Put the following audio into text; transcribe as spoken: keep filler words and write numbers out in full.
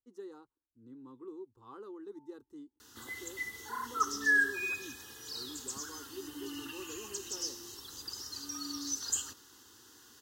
ಜಯ, ನಿಮ್ ಮಗಳು ಬಹಳ ಒಳ್ಳೆ ವಿದ್ಯಾರ್ಥಿ ಮತ್ತೆ ತುಂಬಾ ಹುಡುಗಿ. ಅವಳು ಯಾವಾಗ್ಲೂ ನಿಮಗೆ ಶುಭೋದಯ ಹೇಳ್ತಾಳೆ.